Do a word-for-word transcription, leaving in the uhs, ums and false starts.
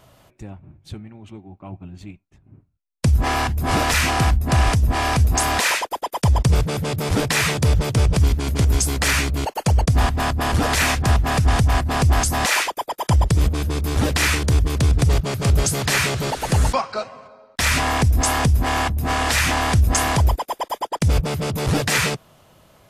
ja see on minu uus lugu Kaugele siit. Fuck up.